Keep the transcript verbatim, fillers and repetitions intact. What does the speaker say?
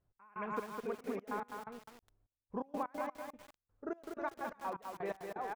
หนังสือมันไม่มีทางรู้ไหมเรื่องการข่าวใหญ่ไปแล้ว